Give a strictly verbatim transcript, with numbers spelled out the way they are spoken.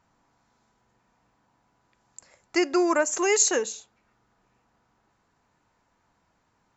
ты дура слышишь